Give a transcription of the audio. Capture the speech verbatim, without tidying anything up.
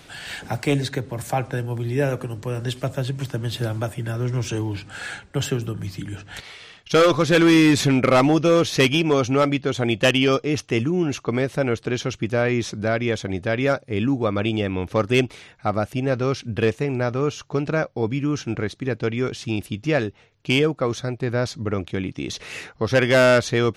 Aqueles que por falta de mobilidade ou que non podan desplazarse, pois tamén serán vacinados nos seus, nos seus domicilios. Son José Luis Ramudo. Seguimos no ámbito sanitario. Este luns comeza nos tres hospitais da área sanitaria, en Lugo, A Mariña e Monforte, a vacina dos recén nados contra o virus respiratorio sincitial, que é o causante das bronquiolitis. O Sergas e o